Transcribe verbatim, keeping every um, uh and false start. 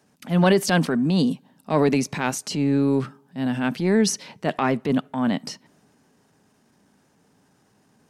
and what it's done for me over these past two and a half years that I've been on it.